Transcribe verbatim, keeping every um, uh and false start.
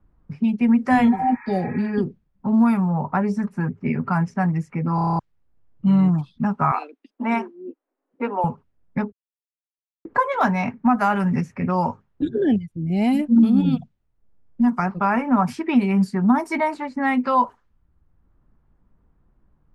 聞いてみたいなという思いもありつつっていう感じなんですけど、ううん。ん、なんか、ね、でも、やっぱ実家にはね、まだあるんですけど、そうなんですね。うん。うん。なんかやっぱああいうのは日々練習、毎日練習しないと